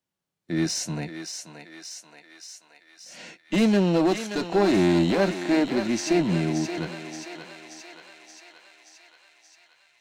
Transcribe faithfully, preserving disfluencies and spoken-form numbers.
весны. весны, весны, весны, весны. Именно вот Именно в такое яркое предвесеннее утро